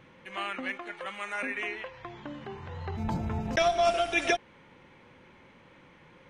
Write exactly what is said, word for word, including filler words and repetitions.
Shriman Venkataramana Reddy